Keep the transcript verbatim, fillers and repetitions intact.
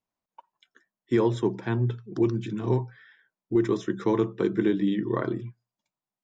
He also penned "Wouldn't You Know", which was recorded by Billy Lee Riley.